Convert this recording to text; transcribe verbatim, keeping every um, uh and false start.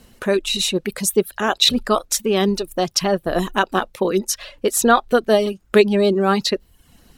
approaches you because they've actually got to the end of their tether at that point. It's not that they bring you in right at